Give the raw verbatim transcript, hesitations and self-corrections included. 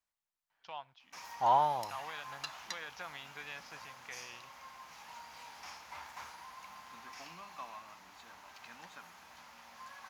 壮举。哦。然后为了能为了证明这件事情给。근데 공명가와는 이제 막 개노잼.